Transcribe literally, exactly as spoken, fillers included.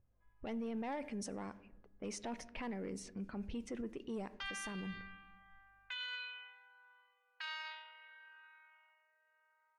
When the Americans arrived, they started canneries and competed with the Eyak for salmon.